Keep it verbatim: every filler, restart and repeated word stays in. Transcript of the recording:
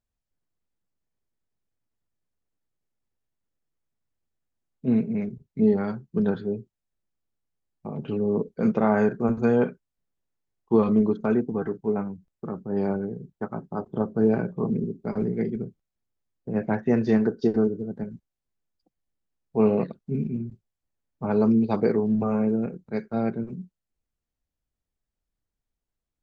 Mhm, iya bener sih. Kalau dulu yang terakhir kan saya dua minggu sekali itu baru pulang Surabaya, Jakarta, Surabaya dua minggu sekali kayak gitu. Ya kasihan sih yang kecil gitu kadang full mm, malam sampai rumah itu kereta dan